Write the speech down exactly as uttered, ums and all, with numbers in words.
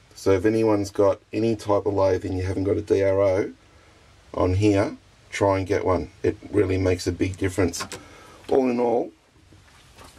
So if anyone's got any type of lathe and you haven't got a D R O on here, try and get one. It really makes a big difference. All in all,